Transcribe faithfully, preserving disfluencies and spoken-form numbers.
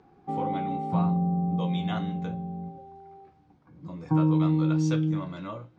forma en un Fa dominante, donde está tocando la séptima menor,